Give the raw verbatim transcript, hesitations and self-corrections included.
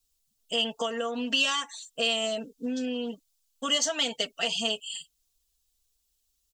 en Colombia, eh, mm, curiosamente, pues eh,